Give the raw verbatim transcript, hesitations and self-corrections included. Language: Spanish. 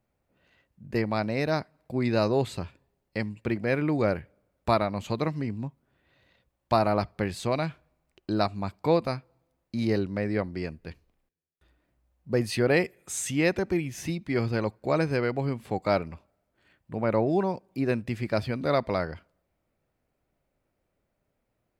de manera cuidadosa, en primer lugar, para nosotros mismos, para las personas, las mascotas y el medio ambiente. Mencioné siete principios de los cuales debemos enfocarnos. Número uno, identificación de la plaga.